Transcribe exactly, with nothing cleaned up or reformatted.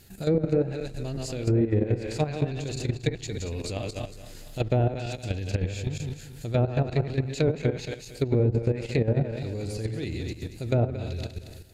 Over the months, over the years, quite an interesting picture builds up about meditation, about helping people interpret the words they hear, the words they read, about meditation.